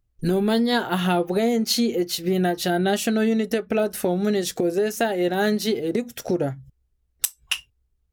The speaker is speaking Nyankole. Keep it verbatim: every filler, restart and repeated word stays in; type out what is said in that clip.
Nomanya ahabwenki ekibiina kya National Unity Platform nikikozesa erangi erikutukura?